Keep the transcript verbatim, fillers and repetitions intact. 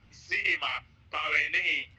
Zima, Parini,